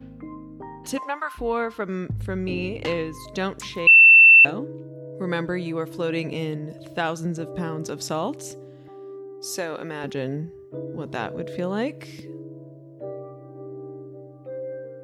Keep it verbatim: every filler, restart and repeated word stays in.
Tip number four from, from me is don't shake. Remember, you are floating in thousands of pounds of salt. So imagine what that would feel like.